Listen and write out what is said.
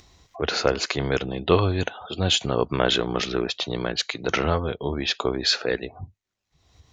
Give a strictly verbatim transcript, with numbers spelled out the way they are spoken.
Версальський мирний договір значно обмежив можливості німецької держави у військовій сфері.